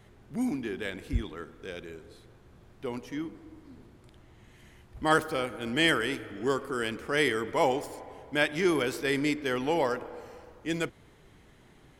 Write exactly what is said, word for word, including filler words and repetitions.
Wounded and healer, that is. Don't you? Martha and Mary, worker and prayer, both met you as they meet their Lord in the